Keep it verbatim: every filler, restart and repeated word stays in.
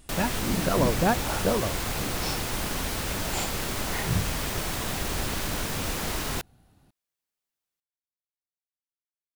That fellow, that fellow.